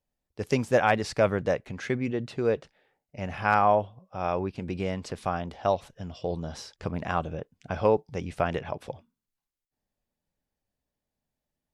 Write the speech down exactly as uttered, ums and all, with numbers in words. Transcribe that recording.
the things that I discovered that contributed to it, and how uh, we can begin to find health and wholeness coming out of it. I hope that you find it helpful.